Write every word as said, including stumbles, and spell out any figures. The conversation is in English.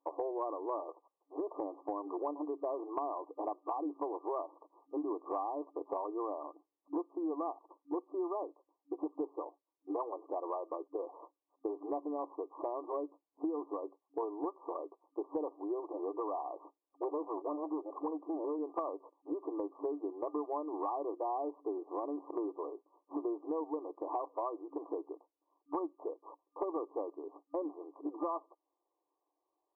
a whole lot of love, he transformed one hundred thousand miles and a body full of rust into a drive that's all your own. Look to your left. Look to your right. It's official. No one's got a ride like this. There's nothing else that sounds like, feels like, or looks like the set of wheels in your garage. With over one hundred twenty-two million parts, you can make sure your number one ride or die stays running smoothly, so there's no limit to how far you can take it. Brake kits, turbochargers, engines, exhaust...